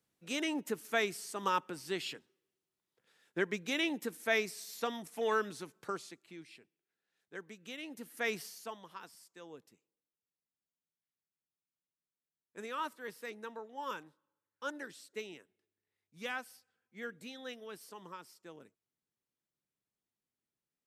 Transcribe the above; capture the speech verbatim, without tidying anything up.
beginning to face some opposition. They're beginning to face some forms of persecution. They're beginning to face some hostility. And the author is saying, number one, understand. Yes, you're dealing with some hostility.